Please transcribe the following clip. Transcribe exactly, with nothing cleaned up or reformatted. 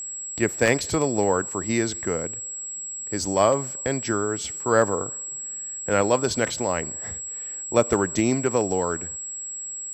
Give thanks to the Lord, for he is good. His love endures forever. And I love this next line. Let the redeemed of the Lord